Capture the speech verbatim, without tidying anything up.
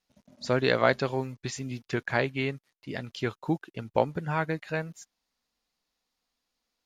Soll die Erweiterung bis in die Türkei gehen, die an Kirkuk im Bombenhagel grenzt?